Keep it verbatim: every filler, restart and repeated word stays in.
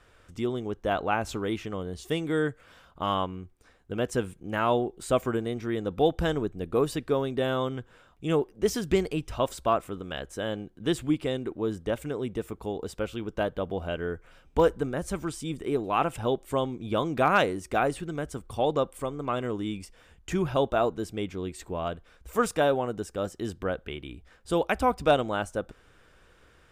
dealing with that laceration on his finger. Um, the Mets have now suffered an injury in the bullpen with Nogosek going down. You know, this has been a tough spot for the Mets, and this weekend was definitely difficult, especially with that doubleheader. But the Mets have received a lot of help from young guys, guys who the Mets have called up from the minor leagues to help out this Major League squad. The first guy I want to discuss is Brett Baty. So I talked about him last episode.